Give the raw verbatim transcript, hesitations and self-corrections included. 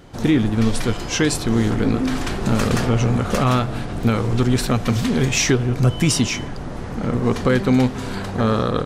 Три или девяносто шесть выявлено э, зараженных, а э, в других странах там счет идет на тысячи. Вот, поэтому э,